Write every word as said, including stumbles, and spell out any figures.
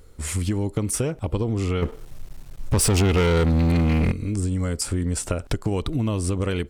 в его конце, а потом уже пассажиры м- занимают свои места. Так вот, у нас забрали